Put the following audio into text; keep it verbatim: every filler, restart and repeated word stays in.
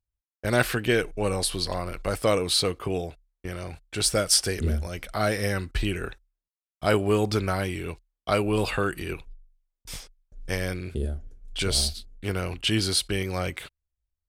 And I forget what else was on it, but I thought it was so cool. You know, just that statement, yeah. like, I am Peter. I will deny you. I will hurt you. And yeah. just, wow. you know, Jesus being like,